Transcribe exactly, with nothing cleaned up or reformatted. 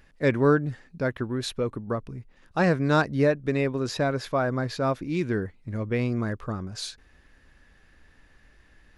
Edward, Doctor Bruce spoke abruptly, I have not yet been able to satisfy myself either in obeying my promise.